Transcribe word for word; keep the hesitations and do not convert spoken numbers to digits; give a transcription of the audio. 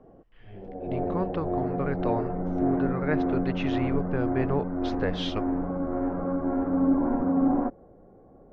L'incontro con Breton fu del resto decisivo per Benoît stesso.